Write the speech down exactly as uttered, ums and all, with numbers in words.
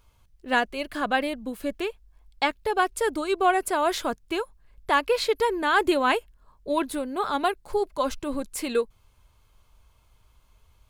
রাতের খাবারের বুফেতে একটা বাচ্চা দই বড়া চাওয়া সত্ত্বেও তাকে সেটা না দেওয়ায় ওর জন্য আমার খুব কষ্ট হচ্ছিল।